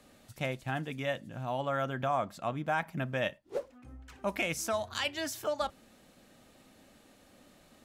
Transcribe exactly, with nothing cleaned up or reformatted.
Okay, time to get all our other dogs. I'll be back in a bit. Okay, so I just filled up